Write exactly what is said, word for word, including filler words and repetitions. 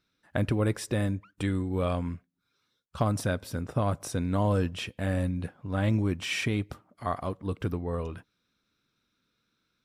And to what extent do um, concepts and thoughts and knowledge and language shape our outlook to the world?